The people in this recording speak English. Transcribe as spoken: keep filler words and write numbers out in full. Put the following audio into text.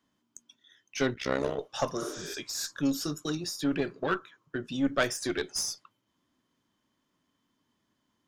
The journal publishes exclusively student work reviewed by students.